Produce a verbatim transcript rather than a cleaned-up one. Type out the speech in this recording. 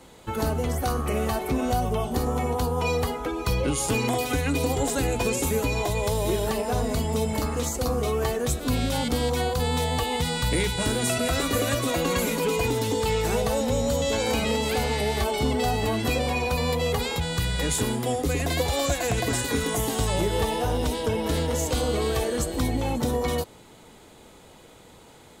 Cada instante a tu lado, amor. Son momentos de pasión. Mi regalito, mi tesoro, eres tú, mi amor. Y para siempre tú y yo. Cada minuto, cada instante a tu lado, amor. Es un momento de pasión. Mi regalito, mi tesoro, eres tú, mi amor.